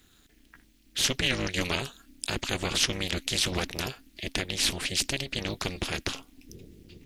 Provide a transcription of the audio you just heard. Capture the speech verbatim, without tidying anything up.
Suppiluliuma, après avoir soumis le Kizzuwatna, établit son fils Talipinu comme prêtre.